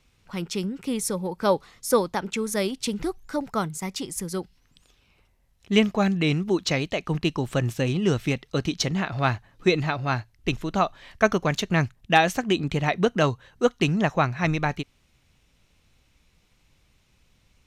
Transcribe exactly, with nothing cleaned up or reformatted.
hành chính khi sổ hộ khẩu, sổ tạm trú giấy chính thức không còn giá trị sử dụng. Liên quan đến vụ cháy tại công ty cổ phần giấy Lửa Việt ở thị trấn Hạ Hòa, huyện Hạ Hòa, tỉnh Phú Thọ, các cơ quan chức năng đã xác định thiệt hại bước đầu ước tính là khoảng hai mươi ba tỷ.